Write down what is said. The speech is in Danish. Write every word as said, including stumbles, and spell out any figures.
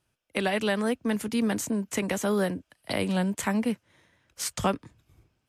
eller et eller andet, ikke? Men fordi man sådan tænker sig ud af en, af en eller anden tankestrøm.